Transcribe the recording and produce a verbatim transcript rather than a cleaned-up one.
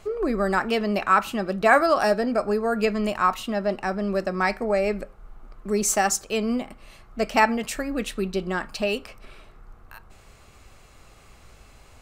We were not given the option of a double oven, but we were given the option of an oven with a microwave recessed in the cabinetry, which we did not take.